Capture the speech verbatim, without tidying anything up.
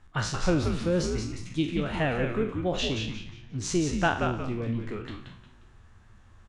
I suppose the first thing is to give your hair a good washing and see if that will do any good.